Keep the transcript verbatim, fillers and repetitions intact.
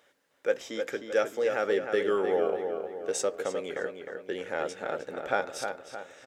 that he that could he definitely could have a bigger role this upcoming year than he has had in the past.